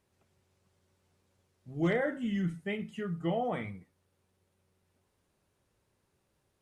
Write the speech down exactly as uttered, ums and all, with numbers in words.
Where do you think you're going?